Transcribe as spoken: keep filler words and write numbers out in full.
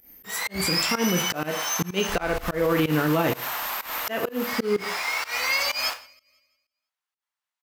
spend some time with God and make God a priority in our life. That would include